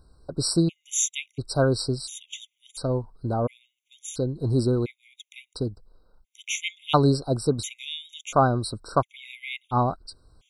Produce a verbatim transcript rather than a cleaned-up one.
at the scene of terraces such as Porto and Arroyo in his early painted. Alleys exhibiting all the triumphs of tropical art